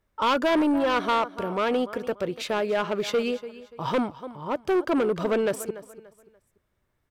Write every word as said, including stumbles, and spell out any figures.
आगामिन्याः प्रमाणीकृतपरीक्षायाः विषये अहम् आतङ्कम् अनुभवन् अस्मि।